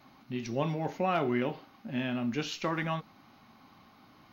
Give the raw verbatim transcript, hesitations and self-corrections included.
Needs one more flywheel, and I'm just starting on